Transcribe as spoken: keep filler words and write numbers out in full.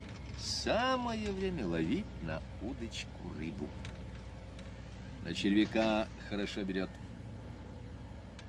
Самое время ловить на удочку рыбу. На червяка хорошо берет.